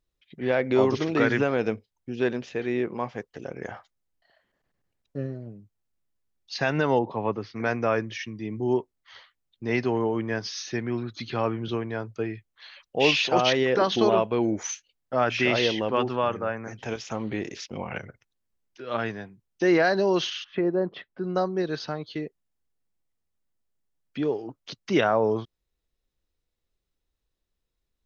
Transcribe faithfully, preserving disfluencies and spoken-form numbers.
Ya gördüm Abuk de garip. izlemedim. Güzelim seriyi mahvettiler ya. Hmm. Sen de mi o kafadasın? Ben de aynı düşündüğüm. Bu neydi o oynayan? Samuel Lütfi abimiz oynayan dayı. O Ş- o Şaye çıktıktan sonra LaBeouf. ha, Şaye değişik bir adı LaBeouf vardı muydu? aynen. Enteresan bir ismi var, evet. Aynen. De yani o şeyden çıktığından beri sanki bir o gitti ya o